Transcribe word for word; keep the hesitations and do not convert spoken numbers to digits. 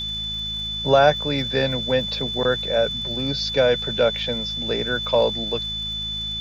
Lackley then went to work at Blue Sky Productions, later called Look.